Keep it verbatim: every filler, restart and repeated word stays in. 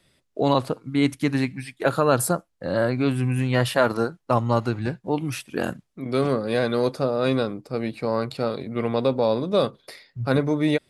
Ona ta- bir etki edecek müzik yakalarsam e, gözümüzün yaşardığı, damladığı bile olmuştur yani. Değil mi? Yani o ta aynen tabii ki o anki duruma da bağlı da Hı hı. hani bu bir